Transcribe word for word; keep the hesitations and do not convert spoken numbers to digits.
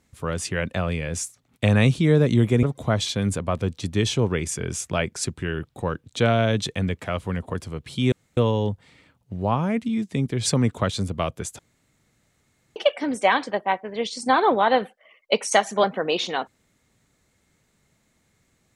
for us here at Elias. And I hear that you're getting questions about the judicial races like Superior Court Judge and the California Courts of Appeal. Why do you think there's so many questions about this? I think it comes down to the fact that there's just not a lot of accessible information out there.